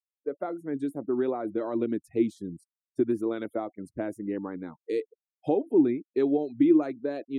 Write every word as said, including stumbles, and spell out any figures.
the Falcons fans just have to realize there are limitations to this Atlanta Falcons passing game right now. It, hopefully, it won't be like that, you